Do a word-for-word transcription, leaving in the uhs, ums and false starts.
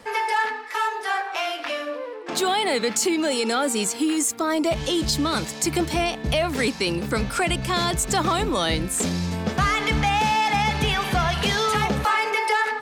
Join over two million Aussies who use Finder each month to compare everything from credit cards to home loans.